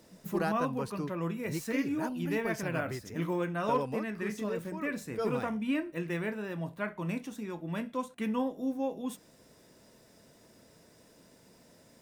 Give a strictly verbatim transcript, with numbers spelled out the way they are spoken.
Formado por Contraloría es serio y debe aclararse. El gobernador tiene el derecho a defenderse, pero también el deber de demostrar con hechos y documentos que no hubo uso